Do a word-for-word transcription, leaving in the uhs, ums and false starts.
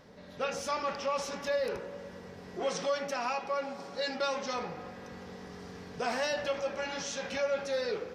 that some atrocity was going to happen in Belgium. The head of the British security